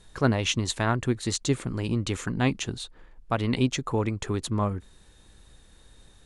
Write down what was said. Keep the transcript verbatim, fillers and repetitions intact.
Inclination is found to exist differently in different natures, but in each according to its mode.